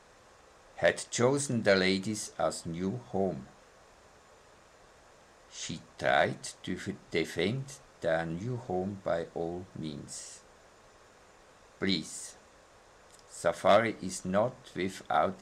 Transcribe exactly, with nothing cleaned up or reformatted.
had chosen the ladies as new home. She tried to defend their new home by all means. Please, Safari is not without